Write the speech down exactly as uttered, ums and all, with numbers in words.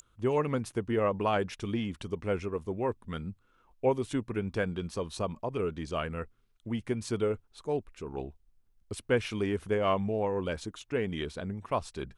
the ornaments that we are obliged to leave to the pleasure of the workman, or the superintendence of some other designer, we consider sculptural, especially if they are more or less extraneous and encrusted,